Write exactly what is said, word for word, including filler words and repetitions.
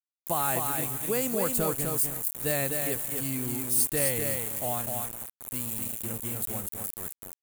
five, five you're getting way, way more tokens, tokens than, than if, if you stay, stay on the you know games one, one, three.